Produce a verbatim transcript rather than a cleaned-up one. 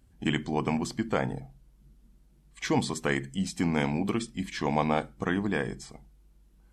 или плодом воспитания? В чем состоит истинная мудрость и в чем она проявляется?